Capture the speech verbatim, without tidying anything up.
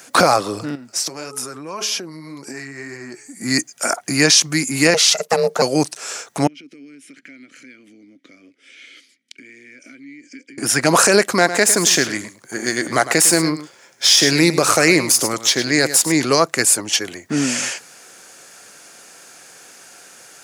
קר. זאת אומרת, זה לא שיש בי, יש את המוכרות, כמו שאתה רואה שחקן אחר והוא מוכר. זה גם חלק מהקסם שלי, מהקסם שלי בחיים, זאת אומרת, שלי עצמי, לא הקסם שלי.